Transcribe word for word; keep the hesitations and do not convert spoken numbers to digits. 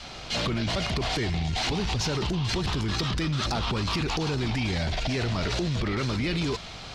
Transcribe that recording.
Con el Pack Top diez podés pasar un puesto del Top diez a cualquier hora del día y armar un programa diario